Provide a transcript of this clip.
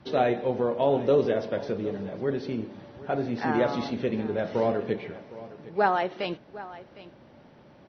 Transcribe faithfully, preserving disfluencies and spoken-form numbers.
Side over all of those aspects of the internet. Where does he, how does he see the F C C fitting into that broader picture? Well, I think, well, I think.